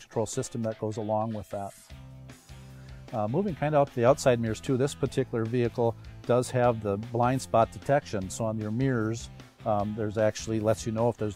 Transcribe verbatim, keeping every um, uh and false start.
control system that goes along with that. Uh, moving kind of out to the outside mirrors too, this particular vehicle does have the blind spot detection. So on your mirrors, um, there's actually lets you know if there's